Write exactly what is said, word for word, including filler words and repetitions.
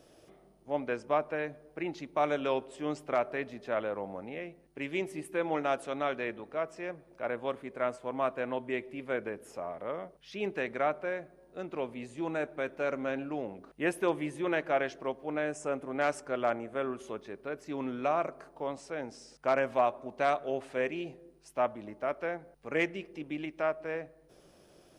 Vom dezbate principalele opțiuni strategice ale României privind sistemul național de educație, care vor fi transformate în obiective de țară și integrate într-o viziune pe termen lung. Este o viziune care își propune să întrunească la nivelul societății un larg consens care va putea oferi stabilitate, predictibilitate